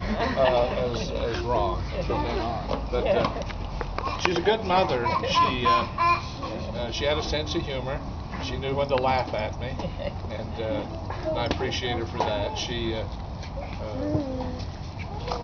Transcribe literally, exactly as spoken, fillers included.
uh, as, as wrong from then on. But uh, she's a good mother. She uh, uh, she had a sense of humor. She knew when to laugh at me, and, uh, and I appreciate her for that. She. Uh, uh,